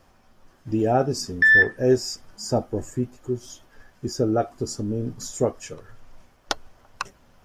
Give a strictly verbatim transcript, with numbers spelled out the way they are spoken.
The adesin for S. saprophyticus is a lactosamine structure.